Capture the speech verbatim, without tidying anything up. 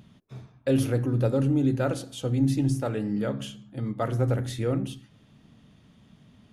Els reclutadors militars sovint s'instal·len llocs en parcs d'atraccions